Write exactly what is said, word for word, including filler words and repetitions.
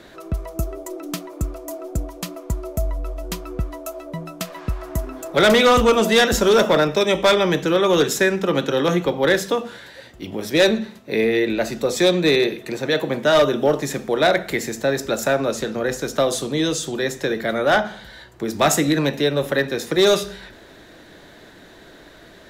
Hola amigos, buenos días, les saluda Juan Antonio Palma, meteorólogo del Centro Meteorológico Por Esto. Y pues bien, eh, la situación de, que les había comentado del vórtice polar que se está desplazando hacia el noreste de Estados Unidos, sureste de Canadá, pues va a seguir metiendo frentes fríos.